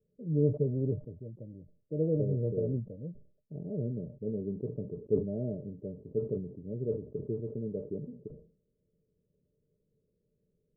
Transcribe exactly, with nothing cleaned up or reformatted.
Yo seguro especial también. Pero bueno, es otra mitad, ¿no? Ah, bueno, bueno, es importante. Pues nada, entonces, muchísimas gracias por sus recomendaciones.